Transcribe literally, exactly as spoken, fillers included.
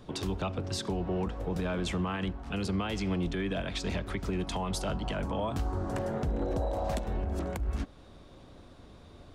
to look up at the scoreboard, all the overs remaining. And it was amazing when you do that, actually, how quickly the time started to go by.